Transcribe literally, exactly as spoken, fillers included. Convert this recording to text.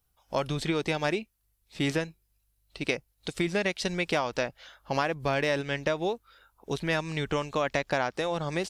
और दूसरी होती है हमारी फ्यूजन, ठीक है। तो फ्यूजन रिएक्शन में क्या होता है, हमारे बड़े एलिमेंट है वो, उसमें हम न्यूट्रॉन को अटैक कराते हैं और हमें